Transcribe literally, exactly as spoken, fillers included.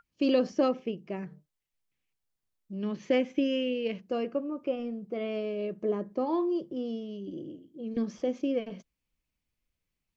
filosófica. No sé si estoy como que entre Platón y, y, y no sé si de